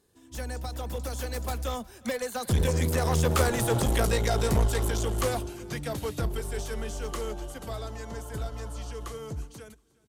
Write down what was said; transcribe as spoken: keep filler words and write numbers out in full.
Je n'ai pas de temps pour toi, je n'ai pas le temps. Mais les instrus de Huxer en cheval, il se trouve qu'un des gars de mon check c'est chauffeur. Décapotable fait sécher mes cheveux. C'est pas la mienne mais c'est la mienne si je veux. Je